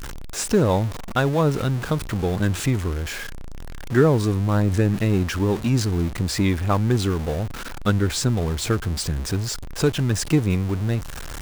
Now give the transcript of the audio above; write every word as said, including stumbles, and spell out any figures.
Still, I was uncomfortable and feverish. Girls of my then age will easily conceive how miserable, under similar circumstances, such a misgiving would make them.